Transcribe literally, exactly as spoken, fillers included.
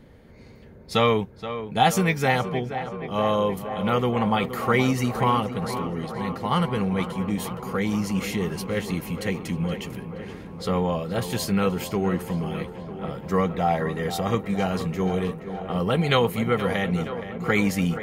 So, so that's an example, that's an example of another one of my crazy Klonopin stories. Man, Klonopin will make you do some crazy shit, especially if you take too much of it. So uh, that's just another story from my uh, drug diary there. So I hope you guys enjoyed it. Uh, let me know if you've ever had any crazy